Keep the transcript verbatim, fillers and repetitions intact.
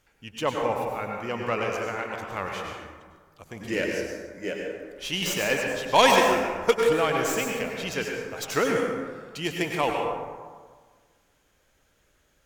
You jump off and the umbrella is going to act like a parachute. I think it yes. is. Yeah. She says, she buys it, hook, line and sinker. She says, that's true. Do you think I'll...